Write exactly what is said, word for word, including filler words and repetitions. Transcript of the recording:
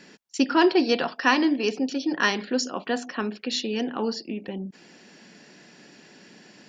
Sie konnte jedoch keinen wesentlichen Einfluss auf das Kampfgeschehen ausüben.